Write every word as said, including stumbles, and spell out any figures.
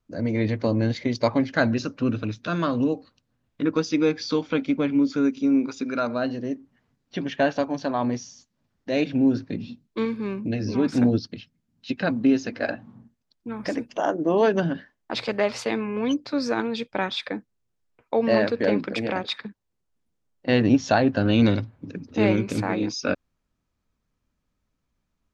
da minha igreja, pelo menos, que eles tocam de cabeça tudo. Eu falei, você tá maluco? Eu não consigo, eu sofro aqui com as músicas aqui, não consigo gravar direito. Tipo, os caras tocam, sei lá, umas dez músicas, Uhum. umas oito Nossa, músicas, de cabeça, cara. Cara, nossa. que tá doido. Acho que deve ser muitos anos de prática. Ou É, muito pior- tempo de prática. é, é ensaio também, né? Deve ter É, muito tempo de ensaio. ensaio.